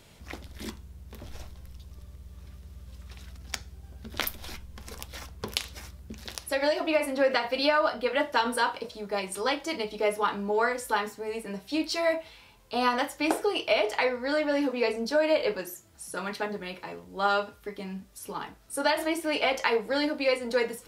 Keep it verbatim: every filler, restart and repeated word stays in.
So I really hope you guys enjoyed that video. Give it a thumbs up if you guys liked it and if you guys want more slime smoothies in the future. And that's basically it. I really, really hope you guys enjoyed it. It was so much fun to make. I love freaking slime. So that's basically it. I really hope you guys enjoyed this